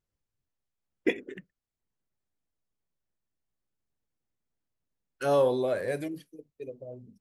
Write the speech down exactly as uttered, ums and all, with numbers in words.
اه والله، يا دي مشكلة كده فعلا.